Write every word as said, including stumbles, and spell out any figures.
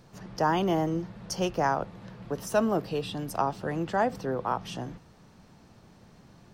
Dine-in, takeout, with some locations offering drive-through option.